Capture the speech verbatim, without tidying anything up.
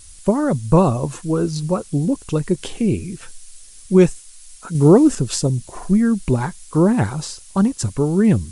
Far above was what looked like a cave, with a growth of some queer black grass on its upper rim.